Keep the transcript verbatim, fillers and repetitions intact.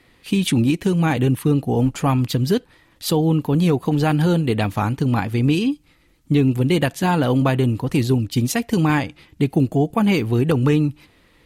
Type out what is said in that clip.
Khi chủ nghĩa thương mại đơn phương của ông Trump chấm dứt, Seoul có nhiều không gian hơn để đàm phán thương mại với Mỹ. Nhưng vấn đề đặt ra là ông Biden có thể dùng chính sách thương mại để củng cố quan hệ với đồng minh,